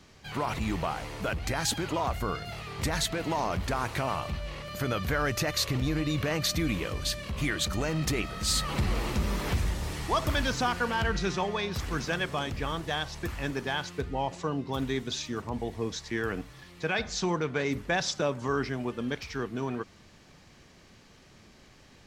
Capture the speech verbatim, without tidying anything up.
Brought to you by the Daspit Law Firm, daspit law dot com. From the Veritex Community Bank Studios, here's Glenn Davis. Welcome into Soccer Matters, as always, presented by John Daspit and the Daspit Law Firm. Glenn Davis, your humble host here. And tonight's sort of a best of version with a mixture of new and